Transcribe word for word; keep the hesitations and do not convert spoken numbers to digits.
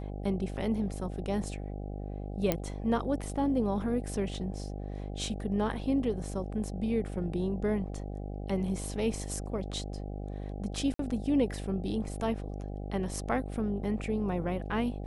and defend himself against her. Yet, notwithstanding all her exertions, she could not hinder the Sultan's beard from being burnt, and his face scorched, the chief of the eunuchs from being stifled, and a spark from entering my right eye,